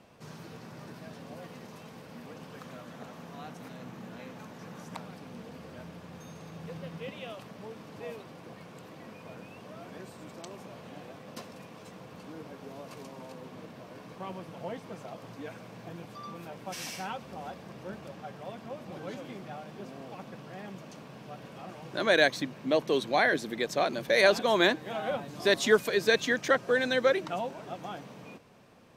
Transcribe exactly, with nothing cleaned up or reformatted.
Get the video moved too. The problem was the hoist was up. Yeah. And it's, when the fucking cab caught, it burnt the hydraulic hose, the hoist came down and just yeah. fucking rammed. I don't know. That might actually melt those wires if it gets hot enough. Hey, how's it going, man? Yeah, yeah. Is that your is that your truck burning there, buddy? No, not mine.